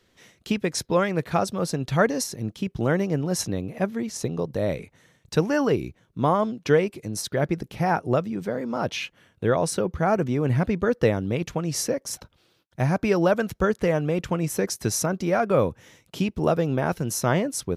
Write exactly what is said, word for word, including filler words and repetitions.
Keep exploring the cosmos in TARDIS and keep learning and listening every single day. To Lily, Mom, Drake, and Scrappy the cat love you very much. They're all so proud of you, and happy birthday on May twenty-sixth. A happy eleventh birthday on May twenty-sixth to Santiago. Keep loving math and science with